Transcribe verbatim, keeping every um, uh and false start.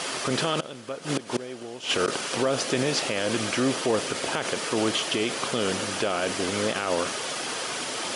Quintana unbuttoned the gray wool shirt, thrust in his hand, and drew forth the packet for which Jake Clune had died within the hour.